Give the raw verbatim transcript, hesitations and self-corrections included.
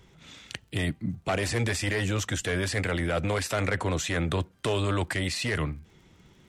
Eh, parecen decir ellos que ustedes en realidad no están reconociendo todo lo que hicieron.